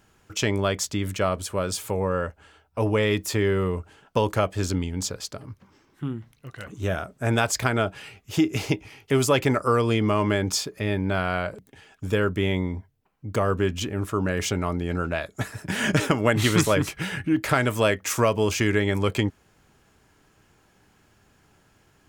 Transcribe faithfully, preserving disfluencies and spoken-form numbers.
searching like Steve Jobs was for a way to bulk up his immune system. Hmm. Okay. Yeah. And that's kind of, he, he, it was like an early moment in uh, there being garbage information on the internet when he was like kind of like troubleshooting and looking.